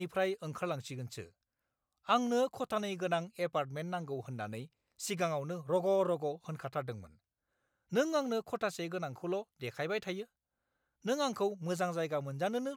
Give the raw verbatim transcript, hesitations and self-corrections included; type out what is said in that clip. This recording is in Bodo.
निफ्राय ओंखारलांसिगोनसो। आंनो खथानै गोनां एपार्टमेन्ट नांगौ होन्नानै सिगाङावनो रग'-रग' होनखाथारदोंमोन। नों आंनो खथासे गोनांखौल' देखायबाय थायो। नों आंखौ मोजां जायगा मोनजानोनो